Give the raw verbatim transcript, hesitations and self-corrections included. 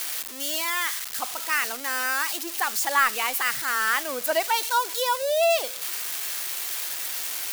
เนี่ยเขาประกาศแล้วนะไอที่จับฉลากย้ายสาขาหนูจะได้ไปโตเกียวพี่